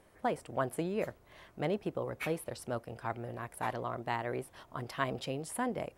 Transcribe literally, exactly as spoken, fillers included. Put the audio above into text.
replaced once a year. Many people replace their smoke and carbon monoxide alarm batteries on time change Sunday